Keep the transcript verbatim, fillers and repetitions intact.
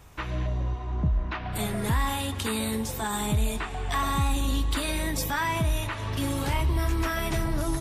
And I can't fight it, I can't fight it. You wreck my mind, I'm losing.